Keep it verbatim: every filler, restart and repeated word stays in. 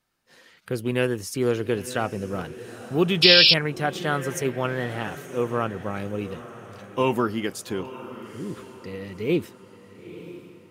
because we know that the Steelers are good at stopping the run. We'll do Derrick Henry touchdowns. Let's say one and a half. Over, under, Brian. What do you think? Over, he gets two. Ooh, Dave.